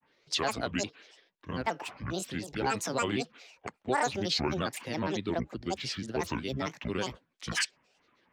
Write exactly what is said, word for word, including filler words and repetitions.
časopis ministri zbilancovali a porozmýšľali nad témami do roku dvetisícdvadsaťjeden, ktoré